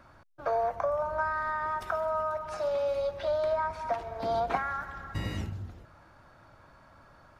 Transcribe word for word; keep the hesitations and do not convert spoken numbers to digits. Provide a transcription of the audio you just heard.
무궁화 꽃이 피었습니다.